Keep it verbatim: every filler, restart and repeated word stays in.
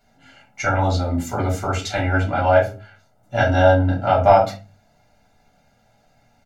journalism for the first ten years of my life. And then about